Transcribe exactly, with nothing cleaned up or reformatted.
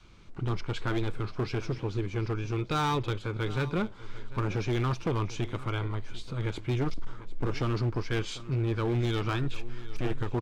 doncs que es acabin de fer uns processos, les divisions horitzontals, etcètera, etcètera. Quan això sigui nostre, doncs sí que farem aquests, aquests pisos, però això no és un procés ni d'un ni dos anys, o sigui que